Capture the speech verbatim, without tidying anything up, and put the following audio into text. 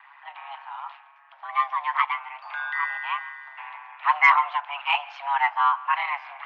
그래서 소년소녀 가장들을 돕는 사례에 현대 홈쇼핑 H몰에서 마련했습니다.